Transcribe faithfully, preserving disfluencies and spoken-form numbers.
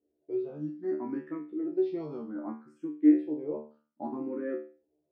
Özellikle Amerikan turlarında şey oluyor böyle akış çok geniş oluyor. Adam oraya